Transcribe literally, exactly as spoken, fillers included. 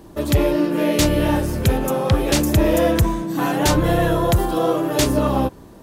جلوه‌ای از ولایت حرم افتاد رضا